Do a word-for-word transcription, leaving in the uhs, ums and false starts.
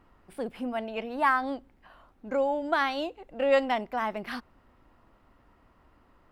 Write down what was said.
สื่อพิมพ์วันนี้หรือยังรู้ไหมเรื่องนั้นกลายเป็นข่าว